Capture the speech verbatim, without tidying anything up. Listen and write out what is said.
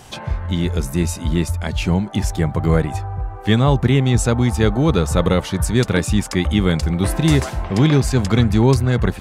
И здесь есть о чем и с кем поговорить. Финал премии «События года», собравший цвет российской ивент-индустрии, вылился в грандиозное профессиональное